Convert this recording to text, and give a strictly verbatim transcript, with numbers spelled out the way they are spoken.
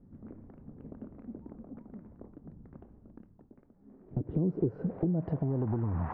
Applaus ist immaterielle Belohnung.